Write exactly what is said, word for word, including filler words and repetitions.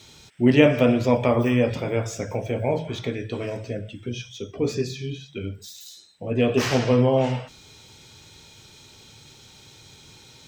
William va nous en parler à travers sa conférence, puisqu'elle est orientée un petit peu sur ce processus de, on va dire, d'effondrement